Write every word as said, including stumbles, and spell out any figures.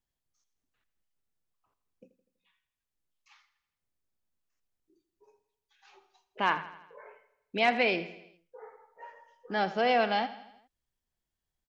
Tá. Minha vez. Não, sou eu, né?